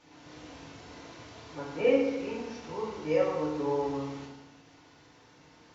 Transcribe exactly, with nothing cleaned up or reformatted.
смотреть фильм штурм белого дома.